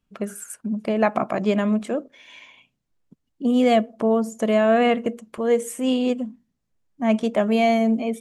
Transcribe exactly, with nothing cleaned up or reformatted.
pues como que la papa llena mucho. Y de postre, a ver, ¿qué te puedo decir? Aquí también